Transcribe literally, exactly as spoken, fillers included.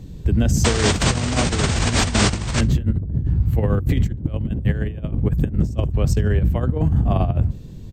the necessary stormwater retention for future development area within the Southwest area of Fargo. Uh,